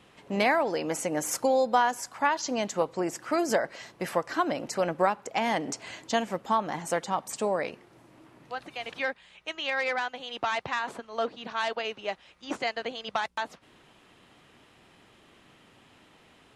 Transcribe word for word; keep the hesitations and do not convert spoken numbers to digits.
narrowly missing a school bus, crashing into a police cruiser before coming to an abrupt end. Jennifer Palma has our top story. Once again, if you're in the area around the Haney Bypass and the Lougheed Highway, the uh, east end of the Haney Bypass,